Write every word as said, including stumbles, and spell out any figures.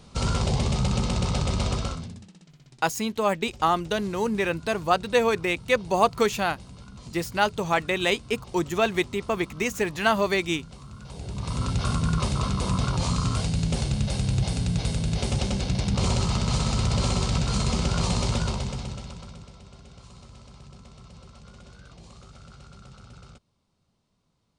ਅਸੀਂ ਤੁਹਾਡੀ ਆਮਦਨ ਨੂੰ ਨਿਰੰਤਰ ਵਧਦੇ ਹੋਏ ਦੇਖ ਕੇ ਬਹੁਤ ਖੁਸ਼ ਹਾਂ, ਜਿਸ ਨਾਲ ਤੁਹਾਡੇ ਲਈ ਇੱਕ ਉੱਜਵਲ ਵਿੱਤੀ ਭਵਿੱਖ ਦੀ ਸਿਰਜਣਾ ਹੋਵੇਗੀ!